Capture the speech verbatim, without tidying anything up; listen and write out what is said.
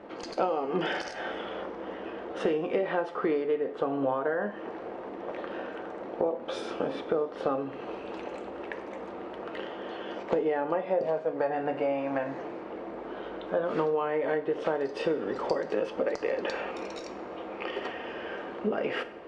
Um, see, it has created its own water. Whoops, I spilled some. But yeah, my head hasn't been in the game, and I don't know why I decided to record this, but I did. Life.